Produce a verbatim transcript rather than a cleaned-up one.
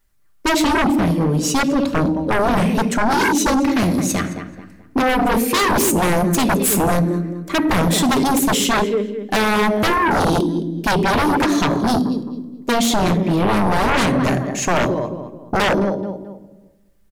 但是用法有一些不同，我们来逐一先看一下。那么 refuse 呢这个词呢，它表示的意思是，呃，当你给别人一个好意，但是呢，别人委婉的说 no。